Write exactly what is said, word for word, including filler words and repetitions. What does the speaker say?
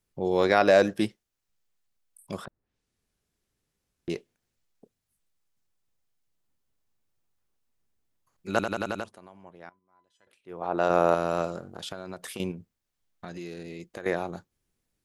ووجع لي قلبي وخ- لا لا لا لا لا تنمر يا عم على شكلي وعلى عشان انا تخين. عادي يتريق على